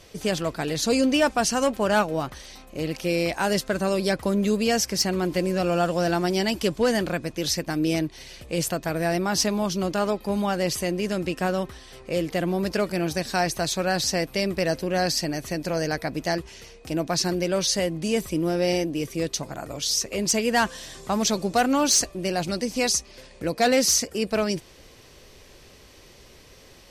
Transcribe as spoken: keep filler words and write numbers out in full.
Noticias locales. Hoy un día pasado por agua, el que ha despertado ya con lluvias que se han mantenido a lo largo de la mañana y que pueden repetirse también esta tarde. Además, hemos notado cómo ha descendido en picado el termómetro, que nos deja a estas horas eh, temperaturas en el centro de la capital que no pasan de los eh, diecinueve, dieciocho grados. Enseguida vamos a ocuparnos de las noticias locales y provinciales.